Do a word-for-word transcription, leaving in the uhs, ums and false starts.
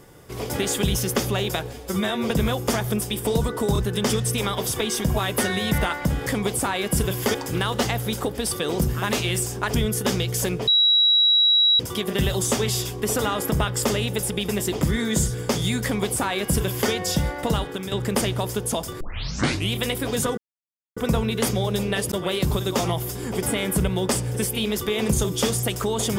This releases the flavour. Remember the milk preference before recorded and judge the amount of space required to leave that. Can retire to the fridge. Now that every cup is filled, and it is, add room to the mix and give it a little swish. This allows the bag's flavour to be even as it brews. You can retire to the fridge, pull out the milk and take off the top. Even if it was opened only this morning, there's no way it could have gone off. Return to the mugs, the steam is burning, so just take caution.